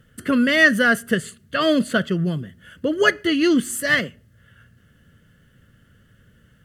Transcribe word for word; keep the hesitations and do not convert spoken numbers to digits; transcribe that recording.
commands us to stone such a woman. But what do you say?